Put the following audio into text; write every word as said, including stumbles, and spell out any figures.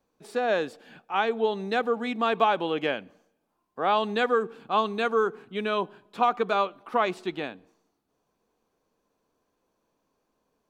says, I will never read my Bible again. Or I'll never, I'll never, you know, talk about Christ again.